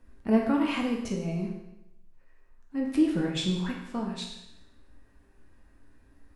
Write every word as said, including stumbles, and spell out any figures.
and I've got a headache today. I'm feverish and quite flushed.